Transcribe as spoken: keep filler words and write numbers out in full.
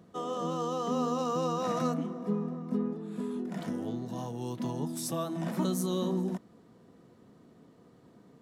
Толғауы тоқсан қызыл